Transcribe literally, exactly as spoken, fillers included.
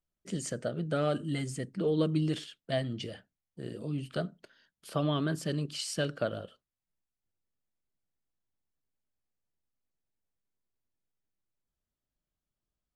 Bekletilse tabii daha lezzetli olabilir bence. E, o yüzden tamamen senin kişisel kararın.